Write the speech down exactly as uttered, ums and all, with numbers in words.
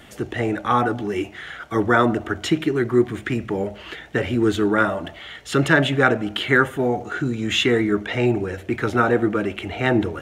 the pain audibly around the particular group of people that he was around. Sometimes you got to be careful who you share your pain with, because not everybody can handle it.